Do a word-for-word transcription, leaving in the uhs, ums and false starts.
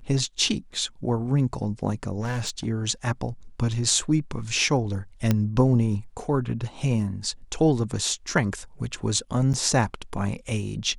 His cheeks were wrinkled like a last year's apple, but his sweep of shoulder and bony, corded hands told of a strength which was unsapped by age.